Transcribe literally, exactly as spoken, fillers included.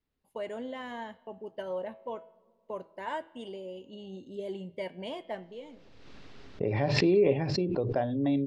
fueron las computadoras por- portátiles y, y el internet también. Es así, es así, totalmente.